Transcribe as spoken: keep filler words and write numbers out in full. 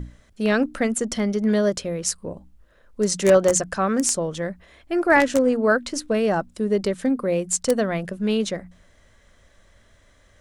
The young prince attended military school, was drilled as a common soldier, and gradually worked his way up through the different grades to the rank of major.